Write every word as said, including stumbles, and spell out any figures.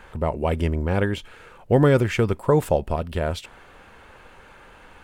about why gaming matters, or my other show, the Crowfall Podcast.